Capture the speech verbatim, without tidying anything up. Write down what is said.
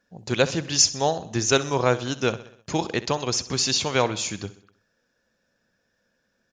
de l'affaiblissement des Almoravides pour étendre ses possessions vers le sud.